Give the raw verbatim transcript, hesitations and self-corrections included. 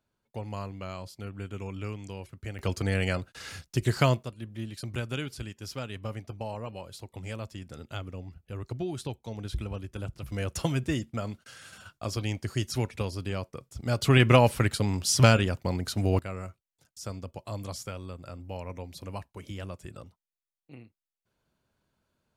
Stockholm, Malmö och så nu blir det då Lund då för Pinnacle-turneringen. Tycker det är skönt att det blir liksom breddar ut sig lite i Sverige. Behöver inte bara vara i Stockholm hela tiden, även om jag råkar bo i Stockholm och det skulle vara lite lättare för mig att ta mig dit, men alltså det är inte skitsvårt att ta sig dit. Men jag tror det är bra för liksom Sverige att man liksom vågar sända på andra ställen än bara de som har varit på hela tiden. Mm.